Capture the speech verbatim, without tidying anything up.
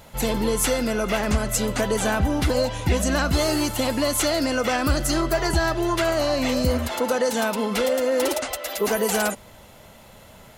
T'es blessé, mais le bail menti ou qu'a désabouvé. Je dis la vérité, blessé, mais le bail menti ou qu'a désabouvé. Ou qu'a désabouvé, ou qu'a désabouvé.